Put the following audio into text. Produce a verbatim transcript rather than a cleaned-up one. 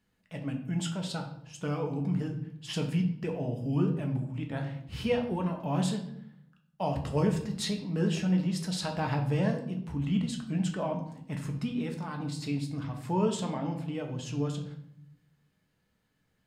at man ønsker sig større åbenhed, så vidt det overhovedet er muligt. Ja. Herunder også at drøfte ting med journalister, så der har været et politisk ønske om, at fordi efterretningstjenesten har fået så mange flere ressourcer,